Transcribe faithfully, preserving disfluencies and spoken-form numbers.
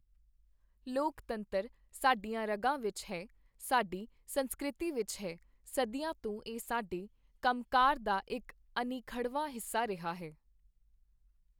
ਲੋਕਤੰਤਰ ਸਾਡੀਆਂ ਰਗ਼ਾਂ ਵਿੱਚ ਹੈ, ਸਾਡੀ ਸੰਸਕ੍ਰਿਤੀ ਵਿੱਚ ਹੈ, ਸਦੀਆਂ ਤੋਂ ਇਹ ਸਾਡੇ ਕੰਮਕਾਰ ਦਾ ਇੱਕ ਅਨਿੱਖੜਵਾਂ ਹਿੱਸਾ ਰਿਹਾ ਹੈ।